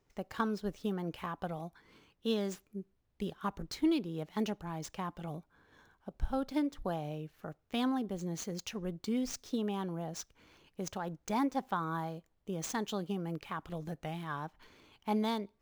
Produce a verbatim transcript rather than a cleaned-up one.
that comes with human capital is the opportunity of enterprise capital, a potent way for family businesses to reduce key man risk is to identify the essential human capital that they have and then